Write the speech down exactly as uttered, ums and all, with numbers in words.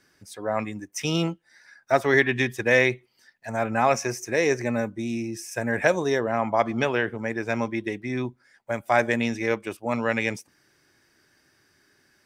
surrounding the team. That's what we're here to do today. And that analysis today is going to be centered heavily around Bobby Miller, who made his M L B debut, went five innings, gave up just one run against